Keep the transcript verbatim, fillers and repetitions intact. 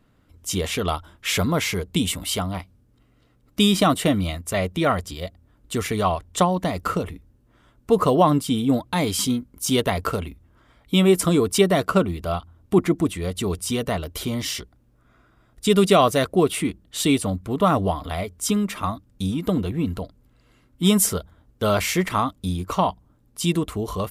解释了什么是弟兄相爱。第一项劝勉在第二节，就是要招待客旅，不可忘记用爱心接待客旅，因为曾有接待客旅的，不知不觉就接待了天使。基督教在过去是一种不断往来、经常移动的运动，因此的时常倚靠基督徒和